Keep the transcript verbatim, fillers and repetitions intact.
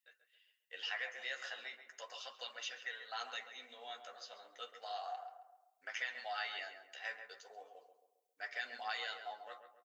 الحاجات اللي هي تخليك تتخطى المشاكل اللي عندك دي، ان هو انت مثلا تطلع مكان معين تحب تروحه، مكان معين عمرك